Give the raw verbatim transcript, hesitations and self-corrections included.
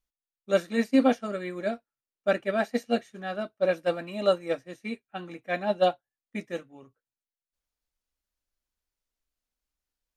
L'església va sobreviure perquè va ser seleccionada per esdevenir la diòcesi anglicana de Peterborough.